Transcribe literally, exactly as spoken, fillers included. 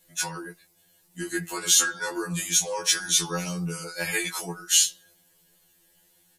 target. You could put a certain number of these launchers around uh, a headquarters.